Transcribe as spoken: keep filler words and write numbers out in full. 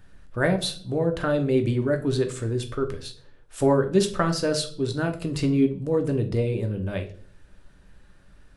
Perhaps more time may be requisite for this purpose, for this process was not continued more than a day and a night.